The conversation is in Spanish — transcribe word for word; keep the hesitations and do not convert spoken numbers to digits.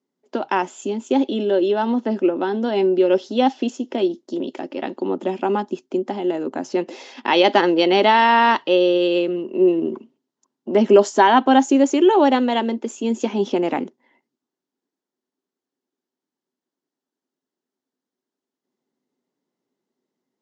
a ciencias y lo íbamos desglobando en biología, física y química, que eran como tres ramas distintas en la educación. ¿Allá también era eh, desglosada, por así decirlo, o eran meramente ciencias en general?